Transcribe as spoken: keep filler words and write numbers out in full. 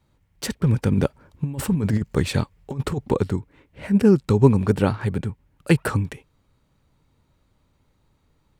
ꯆꯠꯄ ꯃꯇꯝꯗ ꯃꯐꯝ ꯑꯗꯨꯒꯤ ꯄꯩꯁꯥ ꯑꯣꯟꯊꯣꯛꯄ ꯑꯗꯨ ꯍꯦꯟꯗꯜ ꯇꯧꯕ ꯉꯝꯒꯗ꯭ꯔꯥ ꯍꯥꯏꯕꯗꯨ ꯑꯩ ꯈꯪꯗꯦ꯫